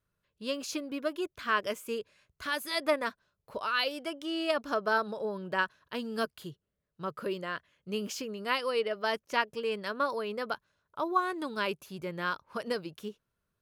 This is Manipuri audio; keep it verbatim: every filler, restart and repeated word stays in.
ꯌꯦꯡꯁꯤꯟꯕꯤꯕꯒꯤ ꯊꯥꯛ ꯑꯁꯤ ꯊꯥꯖꯗꯅ ꯈ꯭ꯋꯥꯏꯗꯒꯤ ꯑꯐꯕ ꯃꯑꯣꯡꯗ ꯑꯩ ꯉꯛꯈꯤ꯫ ꯃꯈꯣꯏꯅ ꯅꯤꯡꯁꯤꯡꯅꯤꯡꯉꯥꯏ ꯑꯣꯏꯔꯕ ꯆꯥꯛꯂꯦꯟ ꯑꯃ ꯑꯣꯏꯅꯕ ꯑꯋꯥ ꯅꯨꯡꯉꯥꯏ ꯊꯤꯗꯅ ꯍꯣꯠꯅꯕꯤꯈꯤ꯫